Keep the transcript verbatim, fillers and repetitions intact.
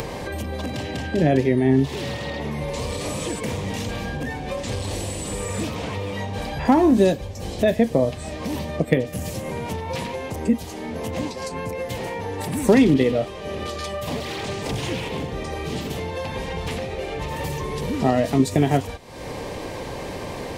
Get out of here, man. How did that, that hitbox? Okay. Get frame data. Alright, I'm just gonna have